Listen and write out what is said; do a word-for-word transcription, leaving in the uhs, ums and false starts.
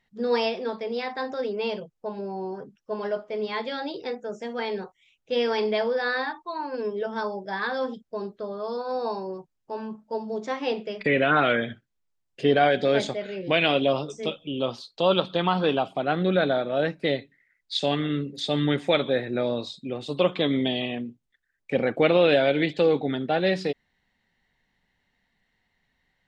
no, e- no tenía tanto dinero como, como lo obtenía Johnny, entonces bueno, quedó endeudada con los abogados y con todo, con, con mucha gente. Qué grave. Qué grave todo Fue eso. terrible. Bueno, los, to- Sí, los, todos los temas de la farándula, la verdad es que son, son muy fuertes. Los, los otros que me que recuerdo de haber visto documentales